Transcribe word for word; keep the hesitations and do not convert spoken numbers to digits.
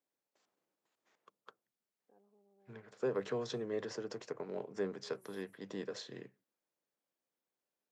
なんか例えば教授にメールする時とかも全部 ChatGPT だし